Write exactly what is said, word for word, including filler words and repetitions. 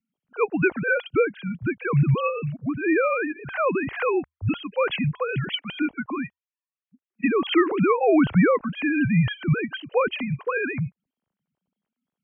couple different aspects that come to mind with A I and how they help the supply chain planner specifically. You know, certainly there'll always be opportunities to make supply chain planning